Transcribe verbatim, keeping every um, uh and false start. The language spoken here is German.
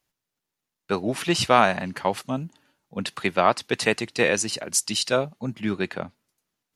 Beruflich war er ein Kaufmann und privat betätigte er sich als Dichter und Lyriker.